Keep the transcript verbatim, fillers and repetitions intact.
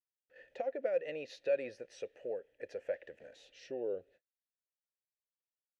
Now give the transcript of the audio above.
Talk about any studies that support its effectiveness. Sure.